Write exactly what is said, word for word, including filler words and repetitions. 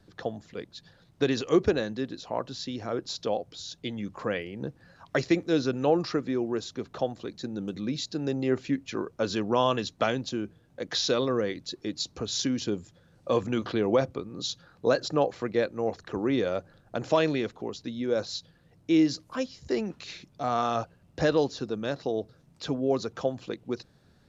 conflict that is open-ended. It's hard to see how it stops in Ukraine. I think there's a non-trivial risk of conflict in the Middle East in the near future, as Iran is bound to accelerate its pursuit of, of nuclear weapons. Let's not forget North Korea. And finally, of course, the U S is, I think, uh, pedal to the metal towards a conflict with